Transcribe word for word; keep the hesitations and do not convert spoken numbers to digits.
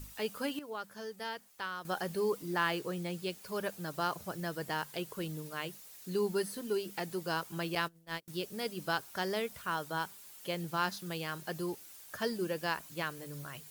ꯑꯩꯈꯣꯏꯒꯤ ꯋꯥꯈꯜꯗ ꯇꯥꯕ ꯑꯗꯨ ꯂꯥꯏ ꯑꯣꯏꯅ ꯌꯦꯛꯊꯣꯔꯛꯅꯕ ꯍꯣꯠꯅꯕꯗ ꯑꯩꯈꯣꯏ ꯅꯨꯡꯉꯥꯏ, ꯂꯨꯕꯁꯨ ꯂꯨꯏ ꯑꯗꯨꯒ ꯃꯌꯥꯝꯅ ꯌꯦꯛꯅꯔꯤꯕ ꯀꯂꯔ ꯊꯥꯕ ꯀꯦꯟꯚꯥꯁ ꯃꯌꯥꯝ ꯑꯗꯨ ꯈꯜꯂꯨꯔꯒ ꯌꯥꯝꯅ ꯅꯨꯡꯉꯥꯏ꯫